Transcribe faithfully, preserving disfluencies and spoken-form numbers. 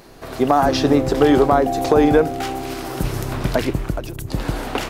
You might actually need to move them out to clean them. Thank you.